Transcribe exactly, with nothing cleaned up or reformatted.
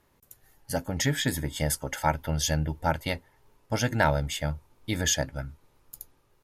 "Zakończywszy zwycięsko czwartą z rzędu partię, pożegnałem się i wyszedłem."